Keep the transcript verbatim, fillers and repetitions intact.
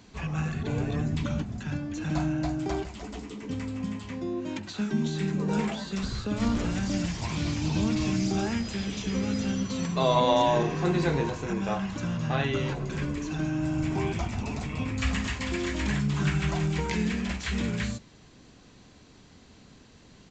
할 말이란 것 같아. 정신없이 쏟아내고 모든 말들 주워 던지고 어... 컨디션 괜찮습니다. 하이.